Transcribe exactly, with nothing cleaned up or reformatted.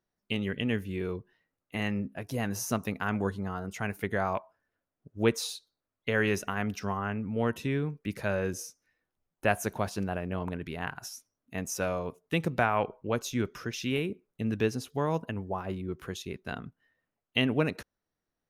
in your interview. And again, this is something I'm working on. I'm trying to figure out which areas I'm drawn more to, because that's a question that I know I'm going to be asked. And so think about what you appreciate in the business world and why you appreciate them. And when it